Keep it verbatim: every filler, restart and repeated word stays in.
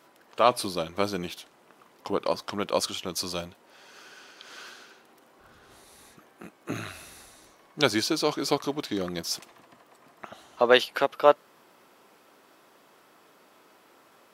da zu sein, weiß ich nicht. Komplett, aus, komplett ausgestattet zu sein. Ja, siehst du, ist auch, ist auch kaputt gegangen jetzt. Aber ich hab grad